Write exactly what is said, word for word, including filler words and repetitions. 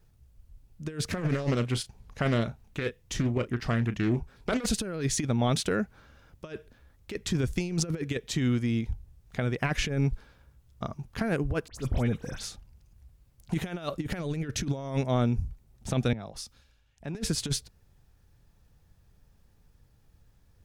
there's kind of an element of just kind of get to what you're trying to do. Not necessarily see the monster, but get to the themes of it, get to the kind of the action, um, kind of what's the point of this? You kind of you kind of linger too long on something else. And this is just